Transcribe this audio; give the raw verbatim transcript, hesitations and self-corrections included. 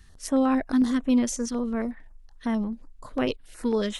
So our unhappiness is over. I'm quite foolish